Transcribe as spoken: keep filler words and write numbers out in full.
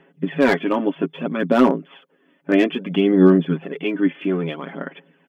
In fact, it almost upset my balance, and I entered the gaming rooms with an angry feeling at my heart.